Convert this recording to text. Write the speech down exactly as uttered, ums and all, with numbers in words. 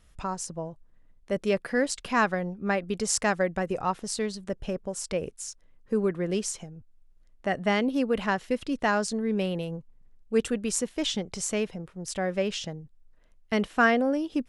possible that the accursed cavern might be discovered by the officers of the Papal States, who would release him, that then he would have fifty thousand remaining, which would be sufficient to save him from starvation. And finally he